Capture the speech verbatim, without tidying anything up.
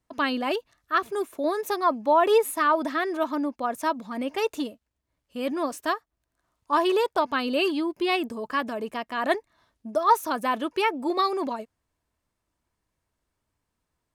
तपाईँलाई आफ्नो फोनसँग बढी सावधान रहनुपर्छ भनेकै थिएँ। हेर्नुहोस् त, अहिले तपाईँले युपिआई धोखाधडीका कारण दस हजार रुपियाँ गुमाउनुभयो।